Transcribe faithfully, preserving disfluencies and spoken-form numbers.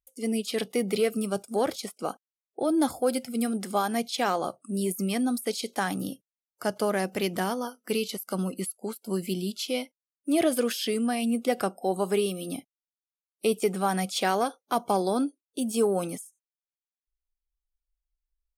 единственные черты древнего творчества, он находит в нем два начала в неизменном сочетании, которое придало греческому искусству величие, неразрушимое ни для какого времени. Эти два начала – Аполлон и Дионис.